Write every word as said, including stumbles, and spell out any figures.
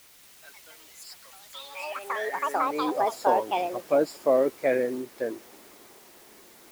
Sony of song, a first for Carrington.